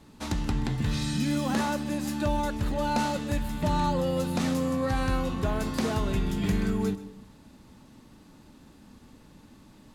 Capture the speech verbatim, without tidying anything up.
You have this dark cloud that follows you around. I'm telling you.